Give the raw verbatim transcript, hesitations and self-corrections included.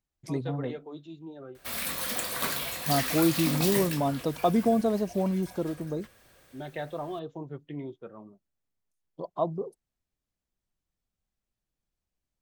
हमसे बढ़िया कोई चीज नहीं है भाई। हाँ कोई चीज नहीं, वो मानता हूँ। अभी कौन सा वैसे फोन यूज कर रहे हो तुम भाई? मैं कह तो रहा हूँ आईफोन फिफ्टीन यूज कर रहा हूँ मैं। तो अब